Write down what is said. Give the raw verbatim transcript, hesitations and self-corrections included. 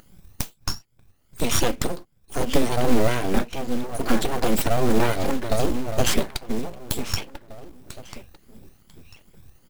eshatu ogeza n'omunaana okakibaganisaho omunaana eshatu